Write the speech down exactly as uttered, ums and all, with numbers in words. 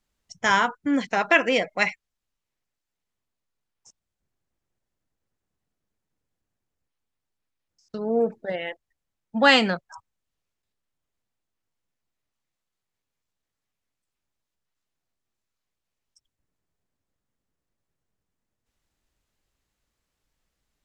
Estaba, no estaba perdida, pues. Súper. Bueno,